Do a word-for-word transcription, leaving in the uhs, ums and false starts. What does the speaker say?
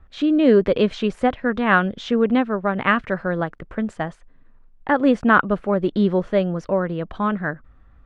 She knew that if she set her down, she would never run after her like the princess, at least not before the evil thing was already upon her.